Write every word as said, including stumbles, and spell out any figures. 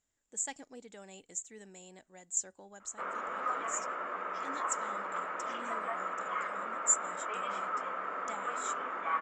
The second way to donate is through the main Red Circle website for the podcast, and that's found at tinyurl dot com slash donate dash